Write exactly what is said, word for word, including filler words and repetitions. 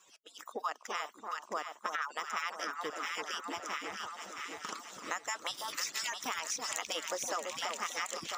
มีขวดค่ะขวดขวดเปล่านะคะ หนึ่งจุดห้า ลิตรนะคะแล้วก็มีเชือกค่ะเชือกเด็กผสมนะคะ